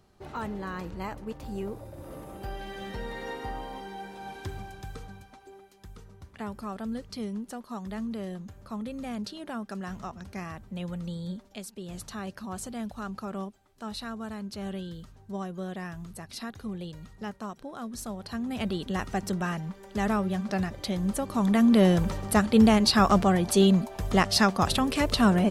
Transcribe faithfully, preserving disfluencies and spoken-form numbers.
ออนไลน์และวิทยุเราขอรำลึกถึงเจ้าของดั้งเดิมของดินแดนที่เรากำลังออกอากาศในวันนี้ เอส บี เอส ไทยขอแสดงความเคารพต่อชาววารันเจรีวอยเวอรังจากชาติคูลินและต่อผู้อาวุโสทั้งในอดีตและปัจจุบันและเรายังตระหนักถึงเจ้าของดั้งเดิมจากดินแดนชาวอบอริจินและชาวเกาะช่องแคบทอร์เร